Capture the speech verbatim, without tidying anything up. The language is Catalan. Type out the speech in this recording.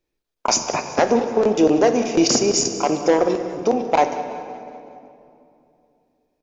Es tracta d'un conjunt d'edificis entorn d'un pati.